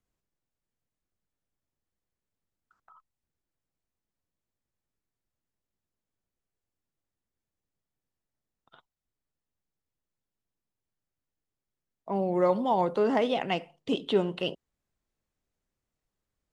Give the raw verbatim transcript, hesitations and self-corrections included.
Ồ đúng rồi, tôi thấy dạo này thị trường cạnh